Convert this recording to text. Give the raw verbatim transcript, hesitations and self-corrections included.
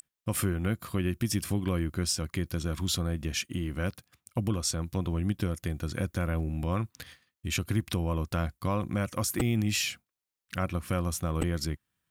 a főnök, hogy egy picit foglaljuk össze a kétezer-huszonegyes évet, abból a szempontból, hogy mi történt az Ethereumban és a kriptovalutákkal, mert azt én is átlag felhasználó érzék